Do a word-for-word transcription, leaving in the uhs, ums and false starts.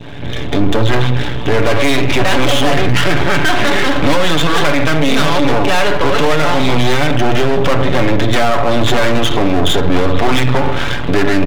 Entonces, de verdad que, que gracias, no, y no solo Sarita, mi hija, no, sino claro, todo toda la comunidad. Yo llevo prácticamente ya once años como servidor público, desde